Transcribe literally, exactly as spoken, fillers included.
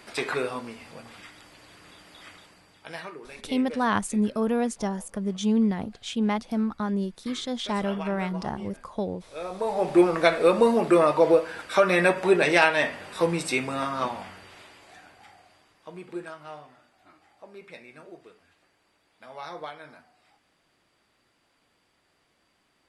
Came at last in the odorous dusk of the June night. She met him on the acacia-shadowed veranda with coal.